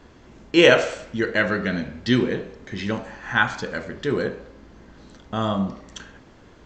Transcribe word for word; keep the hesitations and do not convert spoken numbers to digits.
if you're ever going to do it, because you don't have to ever do it, um,